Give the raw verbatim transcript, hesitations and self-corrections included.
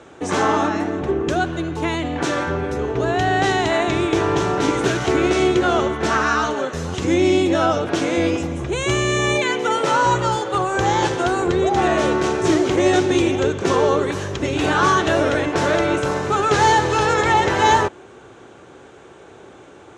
Nothing can take me away. He's the King of power, King of kings. He is the Lord over everything. To him be the glory, the honor, and praise.